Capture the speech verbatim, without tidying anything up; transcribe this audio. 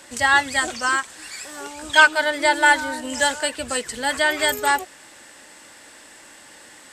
जाल जात बा का करल जाला, डर कह के बैठला जाल जात बा।